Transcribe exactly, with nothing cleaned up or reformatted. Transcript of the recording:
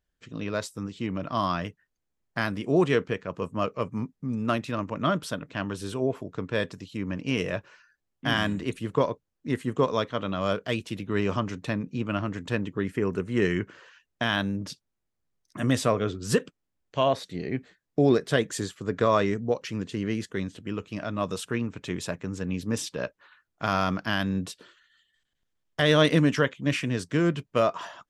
less than the human eye, and the audio pickup of of ninety-nine point nine percent of cameras is awful compared to the human ear. Mm. And if you've got if you've got like I don't know a eighty degree, one hundred ten, even one hundred ten degree field of view, and a missile goes zip past you, all it takes is for the guy watching the T V screens to be looking at another screen for two seconds, and he's missed it. Um, and A I image recognition is good, but